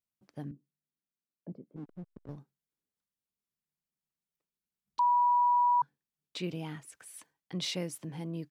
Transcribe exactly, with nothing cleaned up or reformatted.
them, but it's impossible. Julie asks and shows them her new